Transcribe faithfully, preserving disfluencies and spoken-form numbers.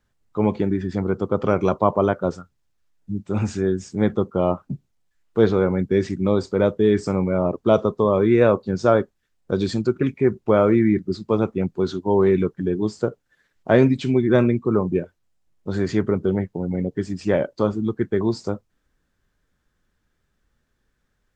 como quien dice, siempre toca traer la papa a la casa. Entonces me toca, pues obviamente decir, no, espérate, esto no me va a dar plata todavía, o quién sabe. O sea, yo siento que el que pueda vivir de su pasatiempo, de su hobby, de lo que le gusta, hay un dicho muy grande en Colombia, no sé si de pronto en México, me imagino que sí, si tú haces lo que te gusta,